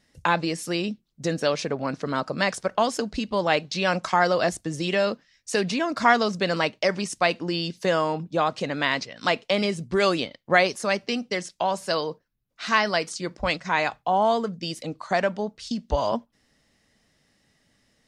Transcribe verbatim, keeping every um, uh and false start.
Obviously, Denzel should have won for Malcolm X, but also people like Giancarlo Esposito. So Giancarlo's been in like every Spike Lee film y'all can imagine, like, and is brilliant, right? So I think there's also highlights, to your point, Kaya, all of these incredible people